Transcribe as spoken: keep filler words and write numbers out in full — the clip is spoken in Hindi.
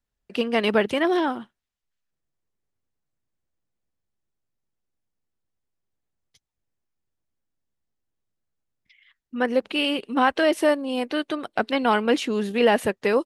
कुकिंग करनी पड़ती है ना वहाँ। मतलब कि वहाँ तो ऐसा नहीं है, तो तुम अपने नॉर्मल शूज भी ला सकते हो।